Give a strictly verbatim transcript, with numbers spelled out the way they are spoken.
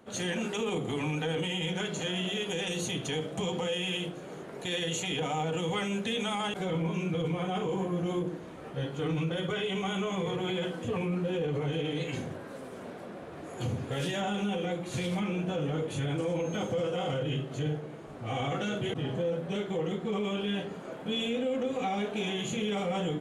చెండు గుండె మీద చెయ్యి వేసి చెప్పుపై కేసీఆర్ వంటి నాయక ముందు మన ఊరు ఎట్లుండే బై మనూరు ఎట్లుండే బై కళ్యాణ లక్ష్మి మంట లక్ష నూట పదారిచ్చే ఆడబిడ్డ పెద్ద కొడుకోలే వీరుడు ఆ కేసీఆర్